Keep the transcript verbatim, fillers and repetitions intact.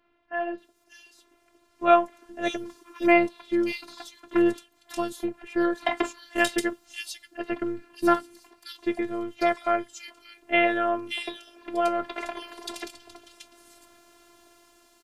as well. I think I managed to do this one thing for sure. And I think I'm, I think I'm not taking those tripod and um whatever.